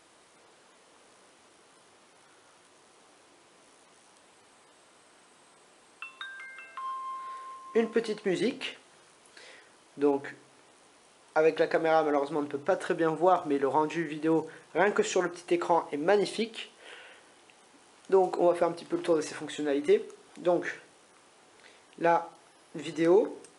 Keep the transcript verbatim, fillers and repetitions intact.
Une petite musique. Donc avec la caméra malheureusement on ne peut pas très bien voir, mais le rendu vidéo rien que sur le petit écran est magnifique. Donc on va faire un petit peu le tour de ces fonctionnalités. Donc la vidéo,